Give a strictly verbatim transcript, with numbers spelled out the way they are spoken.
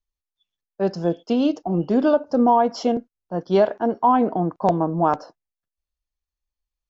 It wurdt tiid om dúdlik te meitsjen dat hjir in ein oan komme moat.